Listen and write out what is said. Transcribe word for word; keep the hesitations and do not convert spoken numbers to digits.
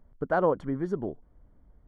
but that ought to be visible.